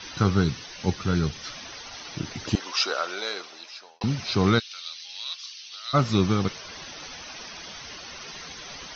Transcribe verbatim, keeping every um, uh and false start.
כבד או כליות. כאילו שהלב ראשון שולט על המוח, ואז זה עובר